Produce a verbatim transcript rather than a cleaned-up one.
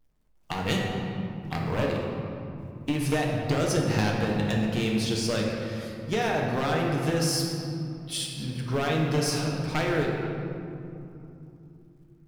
I'm in. I'm ready. If that doesn't happen and the game's just like, yeah, grind this, grind this pirate